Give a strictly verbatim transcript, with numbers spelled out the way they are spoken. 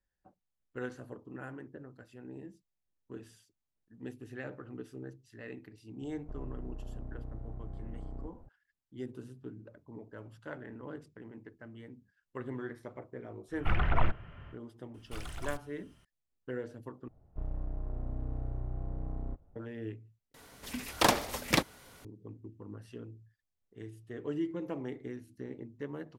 Pero desafortunadamente en ocasiones, pues mi especialidad, por ejemplo, es una especialidad en crecimiento, no hay muchos empleos tampoco aquí en México, y entonces pues como que a buscarle, ¿no? Experimenté también, por ejemplo, en esta parte de la docencia, me gusta mucho las clases, pero desafortunadamente con tu formación. Este, oye, cuéntame, este, en tema de tu